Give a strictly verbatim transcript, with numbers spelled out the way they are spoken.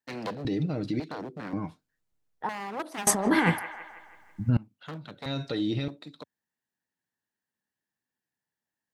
Ăn đỉnh điểm là chị biết là lúc nào hông? À, lúc sáng sớm hả? Ừm, hông, thật ra tùy theo cái c